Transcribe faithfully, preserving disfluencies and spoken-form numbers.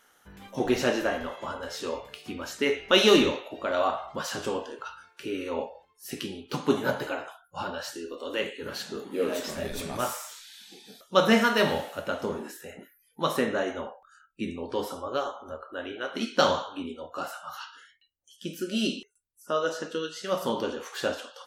後継者時代のお話を聞きまして、まあ、いよいよここからは、まあ、社長というか経営を責任トップになってからのお話ということでよろしくお願いしたいと思います。まあ、前半でもあった通りですね、まあ、先代の義理のお父様がお亡くなりになって、一旦は義理のお母様が引き継ぎ、澤田社長自身はその当時は副社長と